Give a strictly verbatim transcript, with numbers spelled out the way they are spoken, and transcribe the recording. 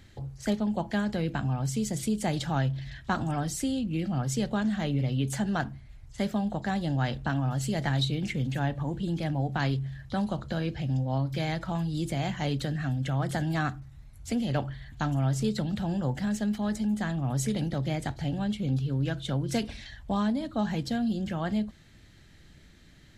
西方國家對白俄羅斯實施制裁，白俄羅斯與俄羅斯嘅關係越嚟越親密。西方國家認為白俄羅斯嘅大選存在普遍嘅舞弊，當局對平和嘅抗議者係進行咗鎮壓。星期六，白俄羅斯總統盧卡申科稱讚俄羅斯領導嘅集體安全條約組織，話呢一個係彰顯咗呢